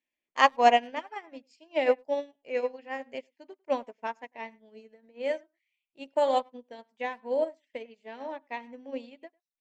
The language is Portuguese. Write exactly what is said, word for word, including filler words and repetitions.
Agora, na marmitinha, eu, com, eu já deixo tudo pronto. Eu faço a carne moída mesmo e coloco um tanto de arroz, feijão, a carne moída